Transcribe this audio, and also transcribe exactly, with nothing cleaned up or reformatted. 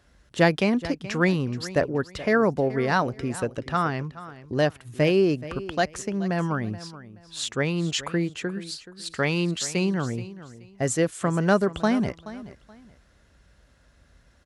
Gigantic dreams that were terrible realities at the time left vague, perplexing memories, strange creatures, strange scenery, as if from another planet.